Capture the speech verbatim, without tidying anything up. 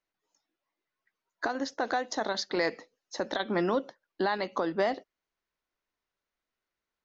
Cal destacar el xarrasclet, xatrac menut, l'ànec collbert i el xarop.